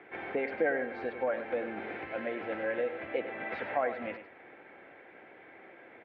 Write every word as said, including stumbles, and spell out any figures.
The experience at this point has been amazing, really. It surprised me.